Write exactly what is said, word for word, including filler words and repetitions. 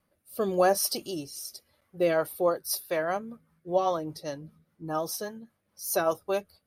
From west to east, they are Forts Ferrum, Wallington, Nelson, Southwick,